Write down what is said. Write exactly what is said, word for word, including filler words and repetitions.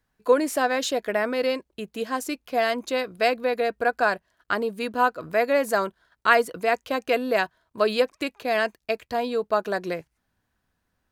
एकुणिसाव्या शेंकड्यामेरेन इतिहासीक खेळांचे वेगवेगळे प्रकार आनी विभाग वेगळे जावन आयज व्याख्या केल्ल्या वैयक्तीक खेळांत एकठांय येवपाक लागले.